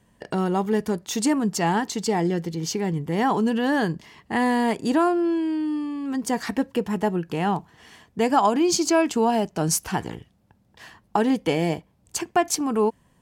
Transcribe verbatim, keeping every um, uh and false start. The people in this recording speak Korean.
어, 러브레터 주제 문자, 주제 알려드릴 시간인데요. 오늘은 아, 이런 문자 가볍게 받아볼게요. 내가 어린 시절 좋아했던 스타들. 어릴 때 책받침으로